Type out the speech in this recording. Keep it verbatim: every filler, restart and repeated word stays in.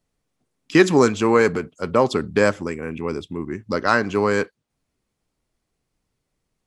kids will enjoy it, but adults are definitely going to enjoy this movie. Like, I enjoy it.